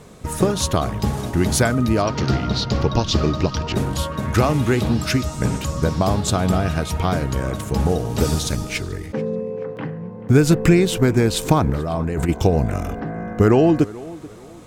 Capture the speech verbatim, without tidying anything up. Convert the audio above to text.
First time to examine the arteries for possible blockages. Groundbreaking treatment that Mount Sinai has pioneered for more than a century. There's a place where there's fun around every corner, where all the